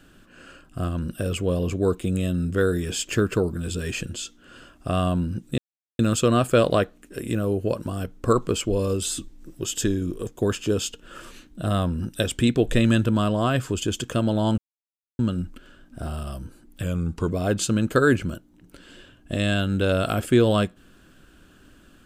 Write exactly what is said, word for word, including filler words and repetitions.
um, as well as working in various church organizations. Um, you know, so and I felt like, you know, what my purpose was, was to, of course, just, um, as people came into my life, was just to come along and, um, and provide some encouragement. And uh, I feel like